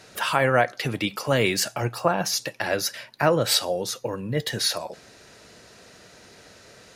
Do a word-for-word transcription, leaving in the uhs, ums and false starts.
Higher activity clays are classed as alisols or nitisols.